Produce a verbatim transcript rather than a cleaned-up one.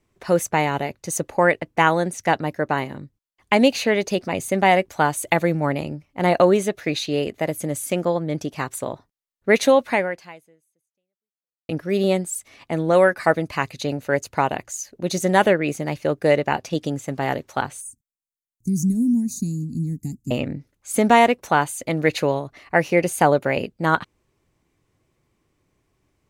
postbiotic to support a balanced gut microbiome. I make sure to take my Synbiotic Plus every morning, and I always appreciate that it's in a single minty capsule. Ritual prioritizes ingredients and lower carbon packaging for its products, which is another reason I feel good about taking Synbiotic Plus. There's no more shame in your gut game. Synbiotic Plus and Ritual are here to celebrate, not